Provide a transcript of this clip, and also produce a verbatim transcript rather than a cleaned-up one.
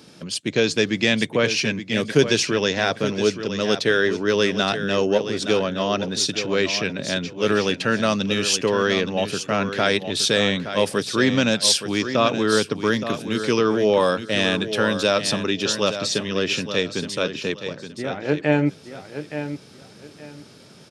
because they began to question, you know, could this really happen? Would the military really not know what was going on in the situation? And literally turned on the news story, and Walter Cronkite is saying, oh, for three minutes, we thought we were at the brink of nuclear war, and it turns out somebody just left a simulation tape inside the tape player. Yeah, and, and, and